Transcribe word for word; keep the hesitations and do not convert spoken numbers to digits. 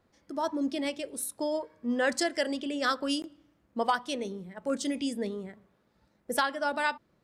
तो बहुत मुमकिन है कि उसको नर्चर करने के लिए यहाँ कोई मौक़े नहीं है, अपॉर्चुनिटीज़ नहीं है। मिसाल के तौर पर आप